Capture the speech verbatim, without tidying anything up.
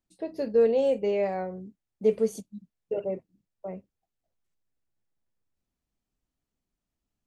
Je peux te donner des, euh, des possibilités de réponse. Ouais.